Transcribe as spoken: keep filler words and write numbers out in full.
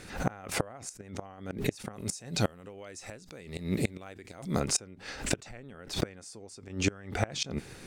Uh, for us, the environment is front and centre, and it always has been in, in Labor governments. And for Tanya, it's been a source of enduring passion.